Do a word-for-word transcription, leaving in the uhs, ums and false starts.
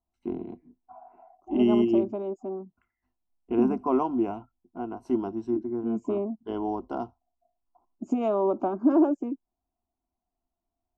que Mira, mucha y diferencia. en- eres de Colombia, Ana, sí, más dijiste que eres Sí, de Colombia, sí, de Bogotá. sí, de Bogotá, sí.